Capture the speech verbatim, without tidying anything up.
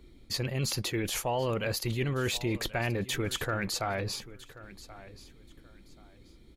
and institutes followed as the university expanded to its current size.